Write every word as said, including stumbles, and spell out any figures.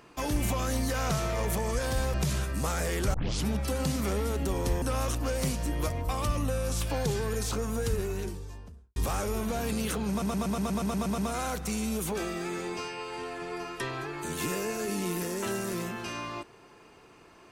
Van jou voor heb, maar helaas moeten we door. Dag weten we alles voor is geweest. Waren wij niet gemaakt hiervoor? Yeah, yeah.